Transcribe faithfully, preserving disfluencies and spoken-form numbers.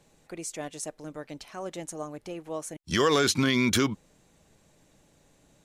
Equity strategist at Bloomberg Intelligence, along with Dave Wilson. You're listening to